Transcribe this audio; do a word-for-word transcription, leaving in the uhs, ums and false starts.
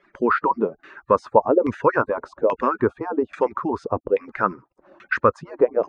pro Stunde, was vor allem Feuerwerkskörper gefährlich vom Kurs abbringen kann. Spaziergänger